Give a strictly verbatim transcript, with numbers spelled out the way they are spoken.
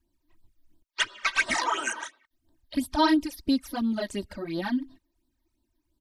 It's time to speak some Little Korean.